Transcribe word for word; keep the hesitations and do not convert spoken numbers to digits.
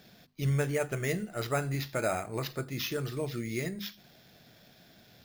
Immediatament es van disparar les peticions dels oients